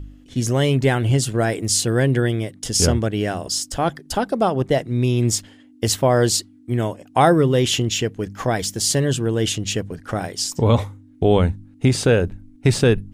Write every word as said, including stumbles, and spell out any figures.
he's laying down his right and surrendering it to yeah. somebody else. Talk talk about what that means as far as, you know, our relationship with Christ, the sinner's relationship with Christ. Well, boy, he said, he said,